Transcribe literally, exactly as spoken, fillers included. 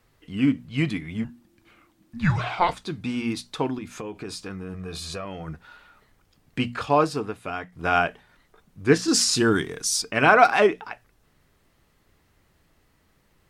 You you do. You you have to be totally focused in, in this zone because of the fact that this is serious. And I don't I, I